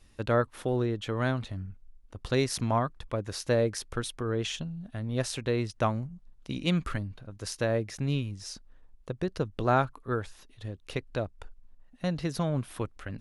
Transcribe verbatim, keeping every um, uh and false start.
the dark foliage around him, the place marked by the stag's perspiration and yesterday's dung, the imprint of the stag's knees, the bit of black earth it had kicked up, and his own footprint